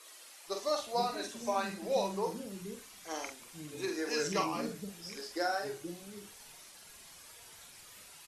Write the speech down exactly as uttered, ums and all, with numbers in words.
The first one is to find Waldo, and this guy. This guy.